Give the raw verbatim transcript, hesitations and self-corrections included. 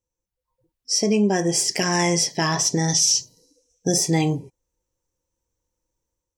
sitting by the sky's vastness, listening.